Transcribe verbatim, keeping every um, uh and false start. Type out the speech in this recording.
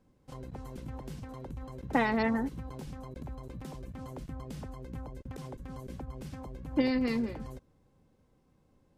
হ্যাঁ, হ্যাঁ, হ্যাঁ। হুম, হুম, হুম।